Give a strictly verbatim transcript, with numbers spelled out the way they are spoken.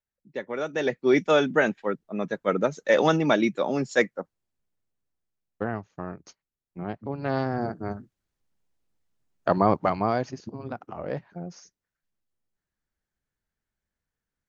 ¿Te acuerdas del escudito del Brentford o no te acuerdas? Es un animalito, un insecto. Brentford. No es una. Vamos, a- vamos a ver si son las abejas.